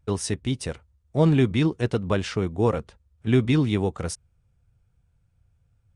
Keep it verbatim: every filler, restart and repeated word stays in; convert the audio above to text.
нравился Питер, он любил этот большой город, любил его красоту.